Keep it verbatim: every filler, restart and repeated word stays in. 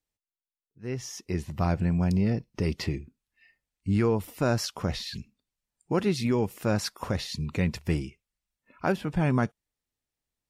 This is the Bible in one year, day two. Your first question. What is your first question going to be? I was preparing my